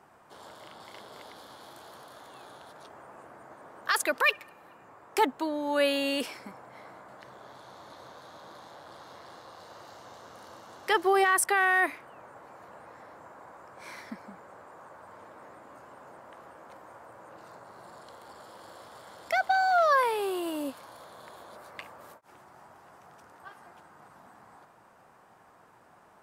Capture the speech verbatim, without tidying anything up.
Oscar, break! Good boy. Good boy, Oscar. Good boy.